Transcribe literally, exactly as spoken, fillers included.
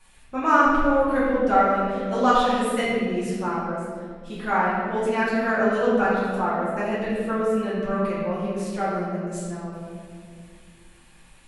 "Mamma, poor crippled darling, Elisha has sent me these flowers," he cried, holding out to her a little bunch of flowers that had been frozen and broken while he was struggling in the snow.